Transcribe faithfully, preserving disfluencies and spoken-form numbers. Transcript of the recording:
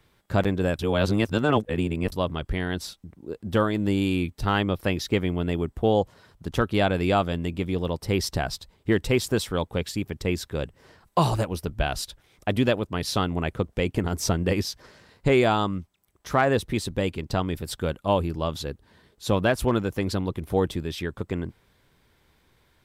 cut into that too. I wasn't then at eating it. Love my parents during the time of Thanksgiving when they would pull the turkey out of the oven. They give you a little taste test. Here, taste this real quick. See if it tastes good. Oh, that was the best. I do that with my son when I cook bacon on Sundays. Hey, um, try this piece of bacon. Tell me if it's good. Oh, he loves it. So that's one of the things I'm looking forward to this year, cooking